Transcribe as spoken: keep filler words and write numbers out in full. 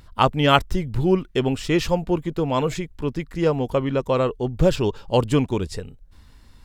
আপনি আর্থিক ভুল এবং সে সম্পর্কিত মানসিক প্রতিক্রিয়া মোকাবিলা করার অভ্যাসও অর্জন করেছেন।